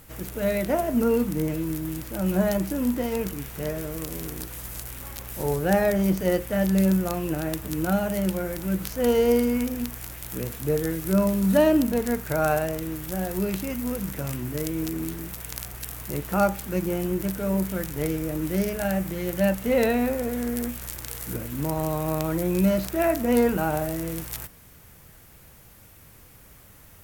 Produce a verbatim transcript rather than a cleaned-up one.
The spade had moved in some handsome tale to tell. Oh, Larry sat that livelong night and not a word would say. With bitter groans and bitter cries, I wish it would come day. The cocks began to crow for day and daylight did appear. Good morning, Mister Daylight.